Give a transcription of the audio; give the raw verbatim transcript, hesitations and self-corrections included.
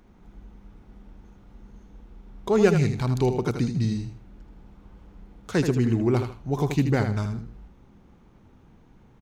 ก็ยังเห็นทำตัวปกติดีใครจะไม่รู้ล่ะว่าเขาคิดแบบนั้น